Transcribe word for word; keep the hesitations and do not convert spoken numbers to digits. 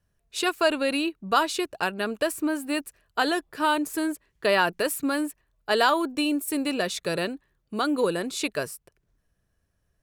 شےٚ فروری باہ شیتھ ارنمتس منٛز دِژ الغ خان سنٛز قیادتس منٛز علاؤالدین سٕنٛدِ لشکَرن منگولن شکست۔